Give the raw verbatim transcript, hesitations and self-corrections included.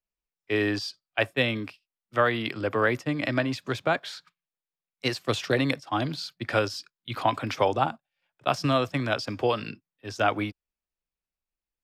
is, I think, very liberating in many respects. It's frustrating at times because you can't control that. But that's another thing that's important is that we